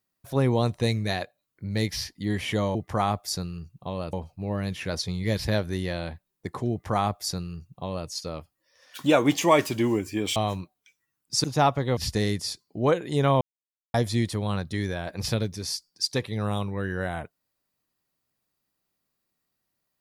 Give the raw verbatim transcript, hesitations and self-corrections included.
definitely one thing that makes your show props and all that more interesting. You guys have the uh, the cool props and all that stuff. Yeah, we try to do it. Yes. Um. So the topic of states, what you know drives you to want to do that instead of just sticking around where you're at?